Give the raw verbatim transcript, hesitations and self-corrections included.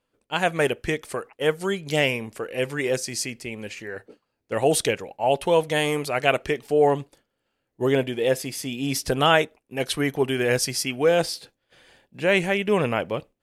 I have made a pick for every game for every S E C team this year. Their whole schedule, all twelve games. I got a pick for them. We're going to do the S E C East tonight. Next week we'll do the S E C West. Jay, how you doing tonight, bud?